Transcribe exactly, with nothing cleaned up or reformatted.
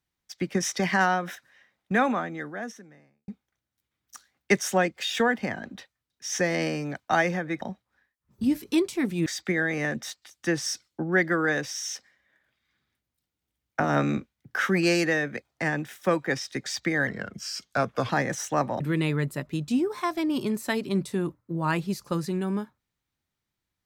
because to have Noma on your resume, it's like shorthand saying, I have You've interviewed experienced this rigorous, um, creative and focused experience at the highest level. Rene Redzepi, do you have any insight into why he's closing Noma?